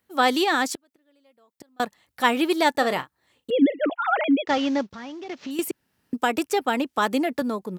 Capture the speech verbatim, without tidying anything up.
വലിയ ആശുപത്രികളിലെ ഡോക്ടർമാർ കഴിവില്ലാത്തവരാ. എന്നിട്ടും അവർ എന്റെ കയ്യിന്ന് ഭയങ്കര ഫീസ് പഠിച്ച പണി പതിനെട്ടും നോക്കുന്നു.